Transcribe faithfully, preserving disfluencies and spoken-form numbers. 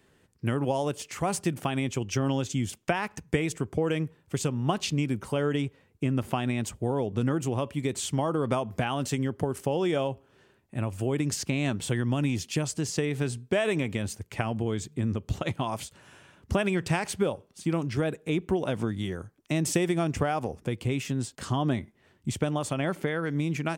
NerdWallet's trusted financial journalists use fact-based reporting for some much-needed clarity in the finance world. The Nerds will help you get smarter about balancing your portfolio and avoiding scams so your money is just as safe as betting against the Cowboys in the playoffs. Planning your tax bill so you don't dread April every year. And saving on travel. Vacations coming. You spend less on airfare, it means you're not